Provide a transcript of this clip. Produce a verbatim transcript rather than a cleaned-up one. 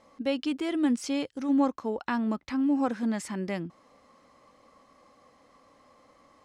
बे गिदिर मोनसे रूमरखौ आं मोगथां महर होनो सान्दों.